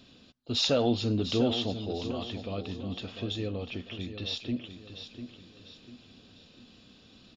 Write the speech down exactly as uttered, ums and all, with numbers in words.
The cells in the dorsal horn are divided into physiologically distinct